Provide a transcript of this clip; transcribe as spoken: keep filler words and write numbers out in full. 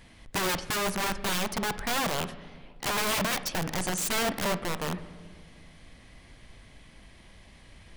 the Lord feels worthwhile to be proud of, and will elect him as a son and a brother.